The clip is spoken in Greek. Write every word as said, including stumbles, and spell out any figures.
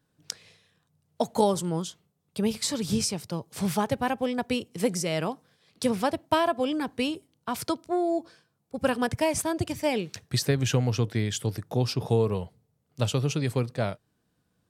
Ο κόσμος, και με έχει εξοργήσει αυτό, φοβάται πάρα πολύ να πει δεν ξέρω και φοβάται πάρα πολύ να πει αυτό που, που πραγματικά αισθάνεται και θέλει. Πιστεύεις όμως ότι στο δικό σου χώρο, να σου δώσω διαφορετικά,